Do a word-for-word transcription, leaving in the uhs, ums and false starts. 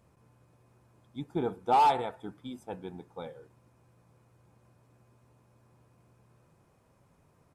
You could have died after peace had been declared.